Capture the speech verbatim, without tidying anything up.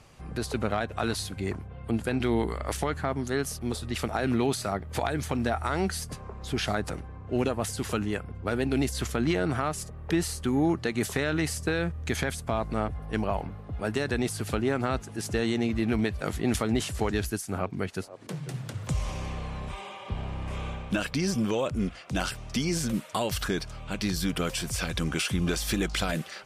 bist du bereit, alles zu geben. Und wenn du Erfolg haben willst, musst du dich von allem lossagen. Vor allem von der Angst zu scheitern oder was zu verlieren. Weil wenn du nichts zu verlieren hast, bist du der gefährlichste Geschäftspartner im Raum. Weil der, der nichts zu verlieren hat, ist derjenige, den du mit auf jeden Fall nicht vor dir sitzen haben möchtest. Nach diesen Worten, nach diesem Auftritt hat die Süddeutsche Zeitung geschrieben, dass Philipp Plein